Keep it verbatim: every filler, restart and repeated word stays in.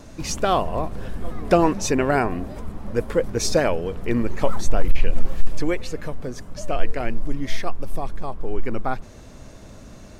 We start dancing around the the cell in the cop station, to which the coppers started going, "Will you shut the fuck up or we're going to back..."